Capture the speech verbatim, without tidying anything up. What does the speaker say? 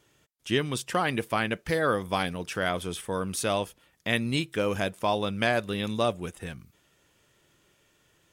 Jim was trying to find a pair of vinyl trousers for himself, and Nico had fallen madly in love with him.